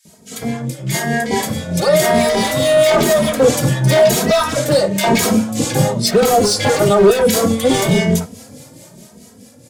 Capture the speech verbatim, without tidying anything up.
Just run away from me.